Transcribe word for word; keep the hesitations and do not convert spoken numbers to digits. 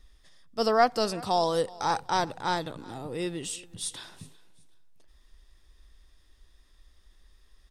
But the ref doesn't call it. I, I, I don't know. It was just...